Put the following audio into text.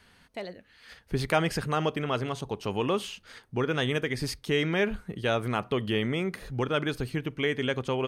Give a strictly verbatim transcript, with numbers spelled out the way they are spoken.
Θέλετε. Φυσικά μην ξεχνάμε ότι είναι μαζί μας ο Κοτσόβολος. Μπορείτε να γίνετε κι εσείς gamer για δυνατό gaming. Μπορείτε να μπείτε στο here to play τελεία κοτσόβολος